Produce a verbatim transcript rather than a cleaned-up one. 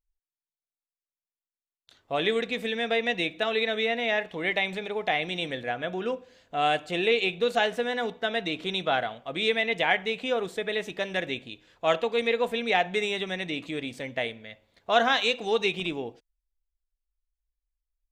Hollywood की फिल्में भाई मैं देखता हूँ, लेकिन अभी है ना यार थोड़े टाइम से मेरे को टाइम ही नहीं मिल रहा। मैं बोलूँ चिल्ले एक दो साल से मैं ना उतना मैं देख ही नहीं पा रहा हूँ। अभी ये मैंने जाट देखी और उससे पहले सिकंदर देखी, और तो कोई मेरे को फिल्म याद भी नहीं है जो मैंने देखी हो रिसेंट टाइम में। और हाँ, एक वो देखी थी, वो